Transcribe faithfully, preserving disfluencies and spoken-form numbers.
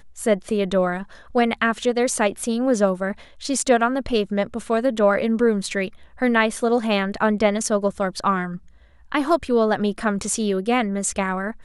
said Theodora, when, after their sightseeing was over, she stood on the pavement before the door in Broome Street, her nice little hand on Dennis Oglethorpe's arm. "I hope you will let me come to see you again, Miss Gower."